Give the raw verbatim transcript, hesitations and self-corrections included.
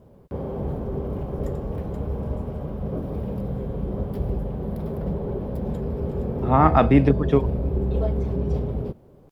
हाँ, अभी देखो जो